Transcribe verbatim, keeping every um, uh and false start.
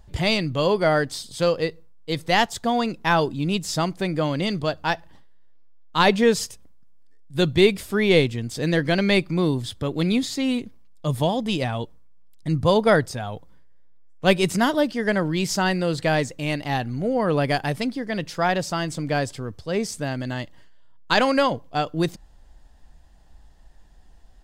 paying Bogaerts. So it, if that's going out, you need something going in. But I, I just, the big free agents, and they're going to make moves. But when you see Eovaldi out and Bogaerts out, like, it's not like you're going to re-sign those guys and add more. Like, I, I think you're going to try to sign some guys to replace them. And I, I don't know. Uh, with